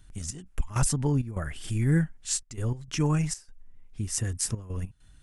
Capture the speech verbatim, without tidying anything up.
"Is it possible you are here still, Joyce?" he said slowly.